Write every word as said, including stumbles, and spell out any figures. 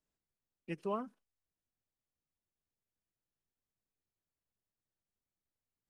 Et toi?